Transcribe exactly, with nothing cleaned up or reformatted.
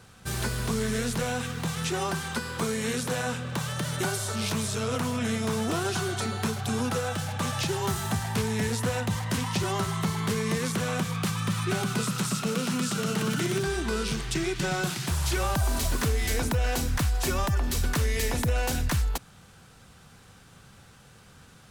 Поезда, чё поезда? Я сажусь за руль и увожу тебя туда. Причём поезда, причём поезда? Я просто сажусь за руль и увожу тебя. Чё поезда, чё поезда?